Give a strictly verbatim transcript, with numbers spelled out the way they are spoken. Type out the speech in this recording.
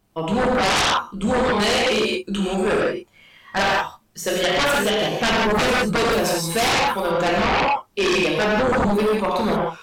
d'où on part, d'où on en est et d'où on veut aller. Alors, ça veut dire quoi? Ça veut dire qu'il n'y a pas de mauvaise bonne façon de faire, fondamentalement, et il n'y a pas de bon ou mauvais comportement.